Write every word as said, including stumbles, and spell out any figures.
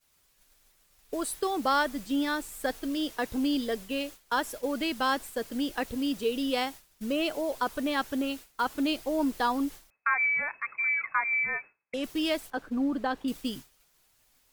उस तों बाद जि'यां सतमीं अठमीं लग्गे अस ओह्दे बाद सतमीं अठमीं जेह्ड़ी ऐ में ओह् अपने अपने अपने होम टाउन एपीऐस्स अखनूर दा कीती।